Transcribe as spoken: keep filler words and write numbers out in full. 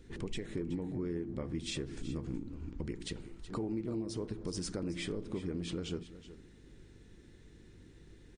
Pociechy mogły bawić się w nowym obiekcie. Około miliona złotych pozyskanych środków, ja myślę, że